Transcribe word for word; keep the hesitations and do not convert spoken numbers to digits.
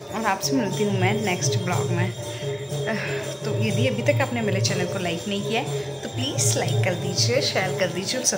और आपसे मिलती हूँ मैं नेक्स्ट ब्लॉग में। तो यदि अभी तक आपने मेरे चैनल को लाइक नहीं किया है तो प्लीज़ लाइक कर दीजिए, शेयर कर दीजिए।